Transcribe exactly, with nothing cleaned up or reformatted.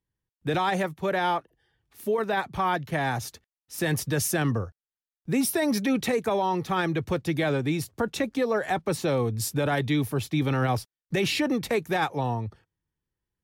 that I have put out for that podcast since December. These things do take a long time to put together. These particular episodes that I do for Stephen or Else, they shouldn't take that long.